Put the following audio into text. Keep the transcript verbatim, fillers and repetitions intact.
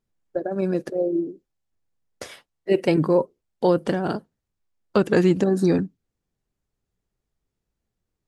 Ahora a mí me trae, te tengo otra, otra situación.